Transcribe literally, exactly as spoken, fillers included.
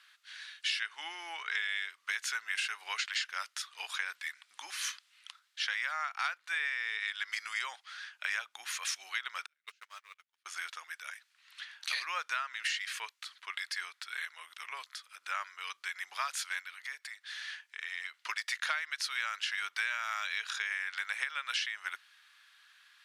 שהוא אה, בעצם יושב ראש לשכת עורכי הדין. גוף שהיה עד אה, למינויו, היה גוף אפרורי למדי, לא שמענו על הגוף הזה יותר מדי. כן. אבל הוא אדם עם שאיפות פוליטיות אה, מאוד גדולות, אדם מאוד אה, נמרץ ואנרגטי, אה, פוליטיקאי מצוין שיודע איך אה, לנהל אנשים ול...